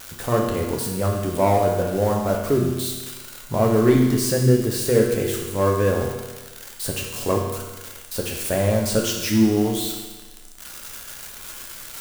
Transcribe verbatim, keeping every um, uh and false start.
The card tables and young Duval had been worn by Prudence. Marguerite descended the staircase with Varville. Such a cloak, such a fan, such jewels.